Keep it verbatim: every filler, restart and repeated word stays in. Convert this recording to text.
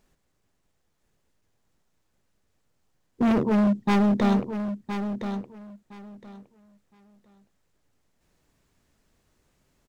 Me encanta, me encanta, me encanta.